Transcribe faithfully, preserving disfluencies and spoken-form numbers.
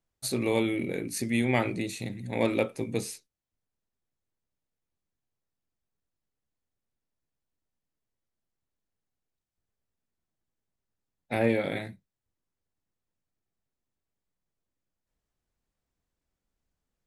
بس اللي هو السي بي يو ما عنديش، يعني هو اللابتوب بس. ايوه ايوه.